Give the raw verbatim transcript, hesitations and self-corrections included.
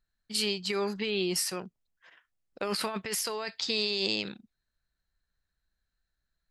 de, de ouvir isso. Eu sou uma pessoa que